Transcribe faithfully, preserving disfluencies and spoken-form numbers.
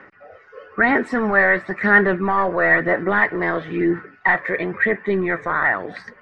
Ransomware is the kind of malware that blackmails you after encrypting your files.